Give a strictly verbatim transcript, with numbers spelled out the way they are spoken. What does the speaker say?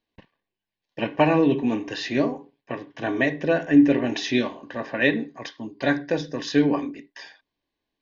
Prepara la documentació per trametre a intervenció, referent als contractes del seu àmbit.